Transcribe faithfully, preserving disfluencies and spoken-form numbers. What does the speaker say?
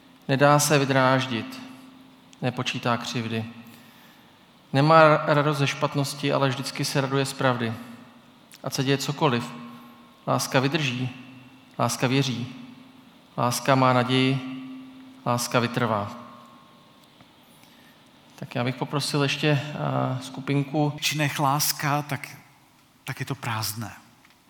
Nedá se vydráždit, nepočítá křivdy. Nemá radost ze špatnosti, ale vždycky se raduje z pravdy. Ať se děje cokoliv, láska vydrží, láska věří, láska má naději, láska vytrvá. Tak já bych poprosil ještě uh, skupinku. Když nech láska, tak, tak je to prázdné.